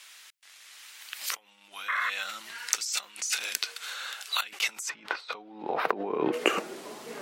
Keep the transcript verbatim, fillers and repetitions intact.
From where I am, the sun set, I can see the soul of the world.